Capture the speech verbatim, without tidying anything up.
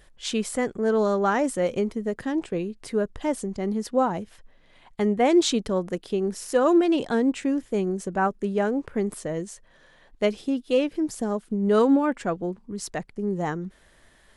she sent little Eliza into the country to a peasant and his wife, and then she told the king so many untrue things about the young princes that he gave himself no more trouble respecting them.